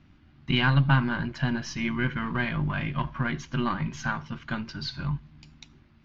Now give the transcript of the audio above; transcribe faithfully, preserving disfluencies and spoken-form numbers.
The Alabama and Tennessee River Railway operates the line south of Guntersville.